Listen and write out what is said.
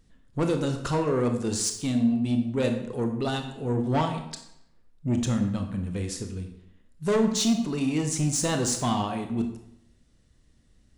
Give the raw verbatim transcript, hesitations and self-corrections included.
Whether the color of the skin be red or black or white, returned Duncan evasively, though cheaply is he satisfied with